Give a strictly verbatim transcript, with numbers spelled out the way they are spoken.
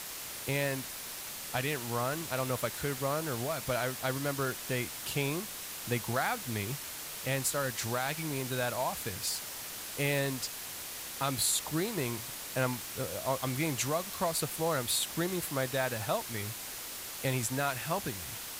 and I didn't run. I don't know if I could run or what, but I, I remember they came, they grabbed me, and started dragging me into that office. And I'm screaming, and I'm uh, I'm getting drugged across the floor, and I'm screaming for my dad to help me, and he's not helping me.